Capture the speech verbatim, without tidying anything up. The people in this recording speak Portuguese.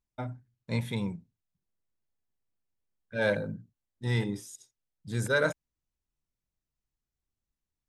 enfim, é, isso. De zero